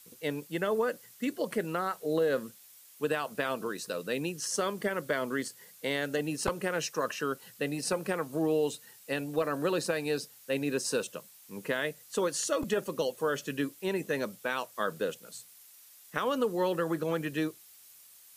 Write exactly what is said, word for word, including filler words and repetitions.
And you know what? People cannot live without boundaries, though. They need some kind of boundaries, and they need some kind of structure. They need some kind of rules. And what I'm really saying is they need a system, okay? So it's so difficult for us to do anything about our business. How in the world are we going to do